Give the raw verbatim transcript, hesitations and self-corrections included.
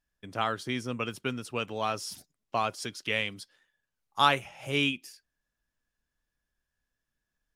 entire season, but it's been this way the last five, six games. I hate